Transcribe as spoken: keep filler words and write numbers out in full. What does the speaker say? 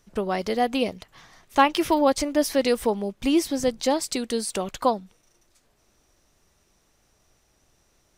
provided at the end. Thank you for watching this video. For more, please visit just tutors dot com.